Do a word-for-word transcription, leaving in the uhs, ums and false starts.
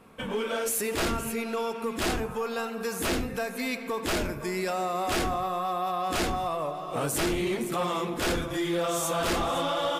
सीना सी नोक पर बुलंद जिंदगी को कर दिया, अजीम काम कर दिया।